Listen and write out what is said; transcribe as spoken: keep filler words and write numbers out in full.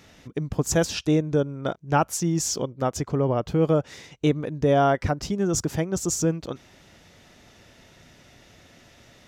im Prozess stehenden Nazis und Nazi-Kollaborateure eben in der Kantine des Gefängnisses sind und